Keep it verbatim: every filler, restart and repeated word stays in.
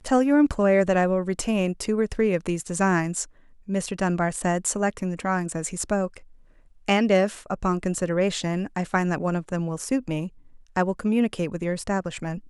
Tell your employer that I will retain two or three of these designs, Mister Dunbar said, selecting the drawings as he spoke. And if, upon consideration, I find that one of them will suit me, I will communicate with your establishment.